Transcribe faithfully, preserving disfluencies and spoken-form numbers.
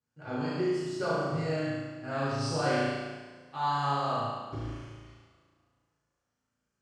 I went and did some stuff with him, and I was just like, uh,